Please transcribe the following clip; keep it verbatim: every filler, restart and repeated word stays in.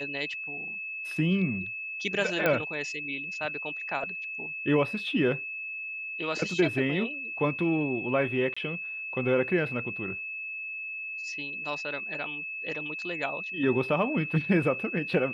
né? Tipo, Sim. que brasileiro que É, não conhece Emília, sabe? É complicado. Tipo, eu assistia. eu Tanto o assistia desenho também, quanto o live action quando eu era criança na cultura. sim, nossa, era, era, mu- era muito legal, E eu tipo, gostava muito, exatamente. Era